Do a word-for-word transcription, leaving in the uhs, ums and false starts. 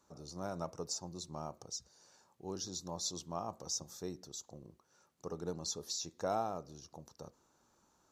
não é? Na produção dos mapas. Hoje os nossos mapas são feitos com programas sofisticados de computador.